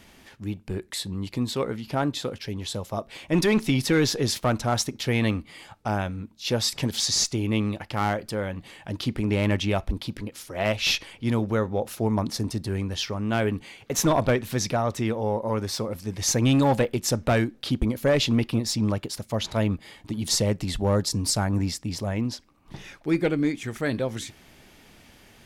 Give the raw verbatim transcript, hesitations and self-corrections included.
read books, and you can sort of you can sort of train yourself up. And doing theatre is, is fantastic training, um, just kind of sustaining a character and, and keeping the energy up and keeping it fresh. You know, we're what four months into doing this run now, and it's not about the physicality or, or the sort of the, the singing of it. It's about keeping it fresh and making it seem like it's the first time that you've said these words and sang these these lines. Well, you've got a mutual friend, obviously.